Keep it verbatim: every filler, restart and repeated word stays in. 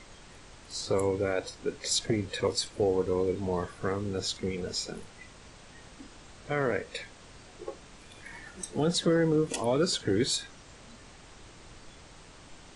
so that the screen tilts forward a little more from the screen assembly. Alright, once we remove all the screws,